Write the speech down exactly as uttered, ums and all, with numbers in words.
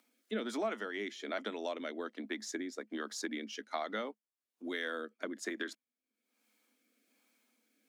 you know, there's a lot of variation. I've done a lot of my work in big cities like New York City and Chicago, where I would say there's